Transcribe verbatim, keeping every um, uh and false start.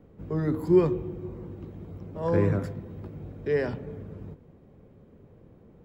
Or cool. Oh, yeah. Yeah.